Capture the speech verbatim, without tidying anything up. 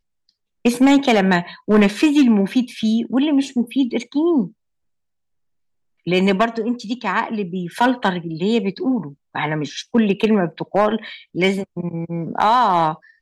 اسمعي كلامها ونفذي المفيد فيه، واللي مش مفيد اركنيه، لان برضو انت ليكي عقل بيفلتر اللي هي بتقوله. احنا مش كل كلمه بتقال لازم اه